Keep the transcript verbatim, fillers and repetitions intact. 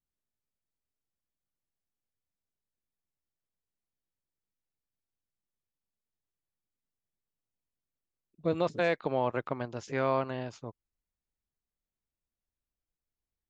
Pues no sé, como recomendaciones o